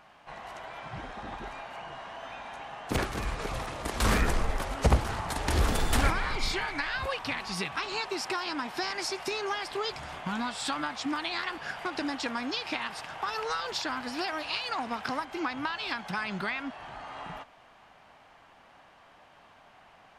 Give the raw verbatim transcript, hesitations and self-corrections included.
Sure, now he catches it. I had this guy on my fantasy team last week. I lost so much money on him, not to mention my kneecaps. My loan shark is very anal about collecting my money on time, Graham.